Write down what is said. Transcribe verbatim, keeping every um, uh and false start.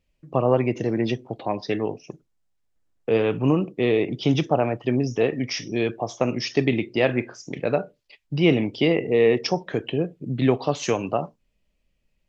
paralar getirebilecek potansiyeli olsun. Ee, bunun e, ikinci parametremiz de üç, e, pastanın üçte birlik diğer bir kısmıyla da diyelim ki e, çok kötü bir lokasyonda